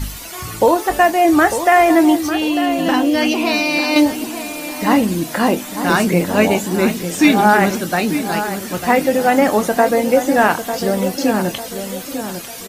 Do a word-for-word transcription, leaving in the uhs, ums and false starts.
大阪弁マスターへの道番外編だいにかいだいにかいですね。ついに来ましただいにかい。タイトルがね大阪弁ですが、白にチームの